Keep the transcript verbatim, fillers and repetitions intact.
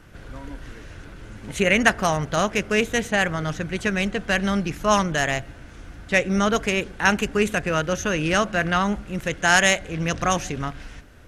si renda conto che queste servono semplicemente per non diffondere, cioè in modo che anche questa che ho addosso io, per non infettare il mio prossimo.